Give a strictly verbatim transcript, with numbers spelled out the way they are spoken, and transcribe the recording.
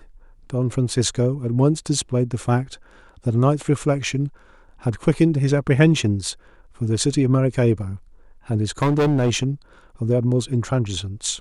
Don Francisco at once displayed the fact that a night's reflection had quickened his apprehensions for the city of Maracaibo, and his condemnation of the Admiral's intransigence.